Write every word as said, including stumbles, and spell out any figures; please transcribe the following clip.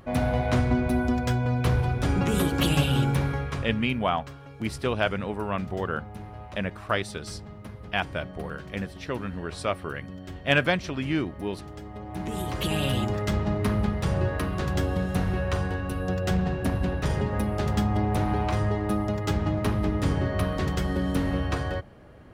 B-Game. And meanwhile, we still have an overrun border and a crisis at that border, and it's children who are suffering. And eventually you will... B-Game.